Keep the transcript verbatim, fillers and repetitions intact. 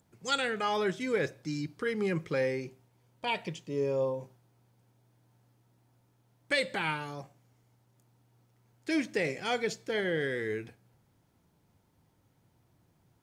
one hundred dollars U S D, premium play, package deal, PayPal, Tuesday, August third.